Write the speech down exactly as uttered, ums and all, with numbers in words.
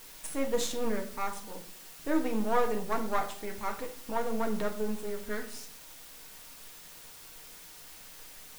Save the schooner if possible. There will be more than one watch for your pocket, more than one doubloon for your purse.